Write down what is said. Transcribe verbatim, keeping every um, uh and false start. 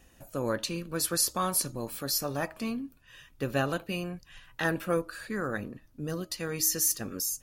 Authority was responsible for selecting, developing, and procuring military systems